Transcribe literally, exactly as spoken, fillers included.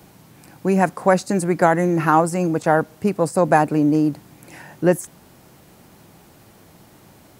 We have questions regarding housing, which our people so badly need. Let's